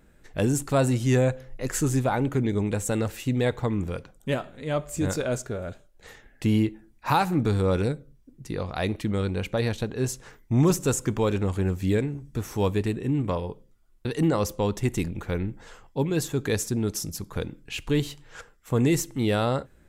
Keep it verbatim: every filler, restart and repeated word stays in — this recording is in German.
Also es ist quasi hier exklusive Ankündigung, dass da noch viel mehr kommen wird. Ja, ihr habt es hier ja. zuerst gehört. Die Hafenbehörde, die auch Eigentümerin der Speicherstadt ist, muss das Gebäude noch renovieren, bevor wir den Innenbau, äh, Innenausbau tätigen können, um es für Gäste nutzen zu können. Sprich, von nächstem Jahr